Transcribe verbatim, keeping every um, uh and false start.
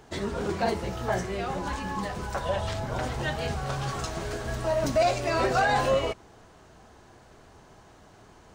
Um beijo, meu amor.